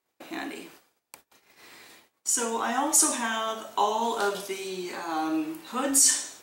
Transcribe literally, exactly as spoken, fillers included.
handy. So I also have all of the um, hoods